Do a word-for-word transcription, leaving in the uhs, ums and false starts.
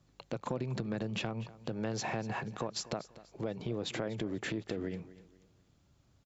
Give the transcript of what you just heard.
According to Madam Chang, the man's hand had got stuck when he was trying to retrieve the ring.